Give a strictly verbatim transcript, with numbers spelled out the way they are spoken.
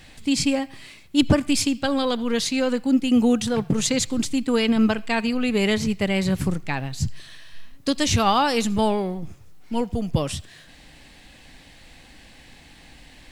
i participa en l'elaboració de continguts del procés constituent amb Arcadi Oliveres i Teresa Forcades. Tot això és molt, molt pompós.